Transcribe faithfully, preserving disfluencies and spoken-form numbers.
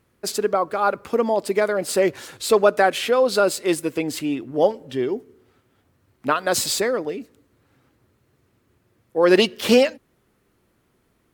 about God, put them all together and say, so what that shows us is the things he won't do, not necessarily, or that he can't